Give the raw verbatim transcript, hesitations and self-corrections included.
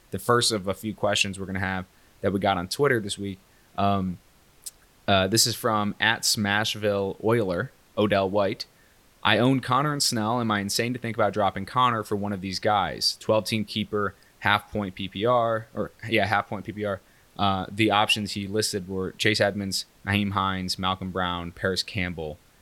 the first of a few questions we're going to have that we got on Twitter this week. Um, uh, this is from at Smashville Oiler, Odell White. I own Connor and Snell. Am I insane to think about dropping Connor for one of these guys? twelve-team keeper, half-point P P R, or yeah, half-point P P R. Uh, the options he listed were Chase Edmonds, Nyheim Hines, Malcolm Brown, Paris Campbell,